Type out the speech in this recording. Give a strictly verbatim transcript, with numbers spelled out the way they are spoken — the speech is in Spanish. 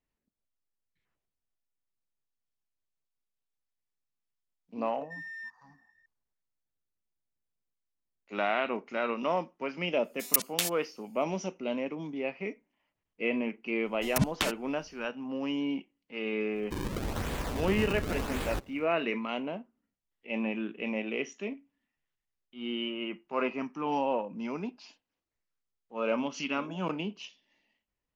No, claro, claro. No, pues mira, te propongo esto. Vamos a planear un viaje en el que vayamos a alguna ciudad muy, eh, muy representativa alemana en el, en el este. Y, por ejemplo, Múnich. Podríamos ir a Múnich